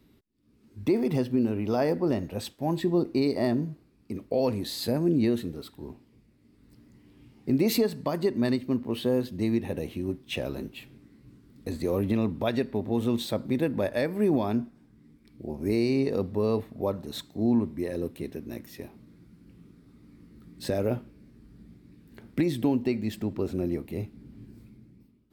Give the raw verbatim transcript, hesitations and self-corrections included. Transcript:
David has been a reliable and responsible A M in all his seven years in the school. In this year's budget management process, David had a huge challenge, as the original budget proposals submitted by everyone were way above what the school would be allocated next year. Sarah, please don't take this too personally, okay?